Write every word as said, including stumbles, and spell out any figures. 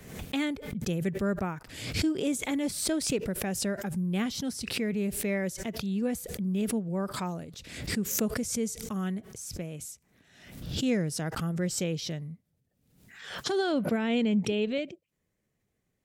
and David Burbach, who is an associate professor of national security affairs at the U S Naval War College, who focuses on space. Here's our conversation. Hello, Brian and David.